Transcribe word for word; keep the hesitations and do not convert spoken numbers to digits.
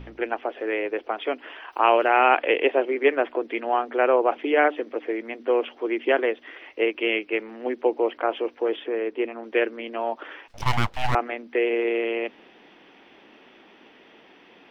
en plena fase de, de expansión. Ahora eh, esas viviendas continúan, claro, vacías en procedimientos judiciales eh, que, que en muy pocos casos pues eh, tienen un término relativamente